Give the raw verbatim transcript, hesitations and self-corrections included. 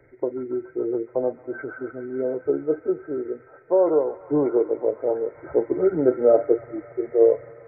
powiedzieć, że ponad dwieście sześćdziesiąt milionów to inwestycji, więc sporo, dużo dopłacamy w ogóle innych miastach do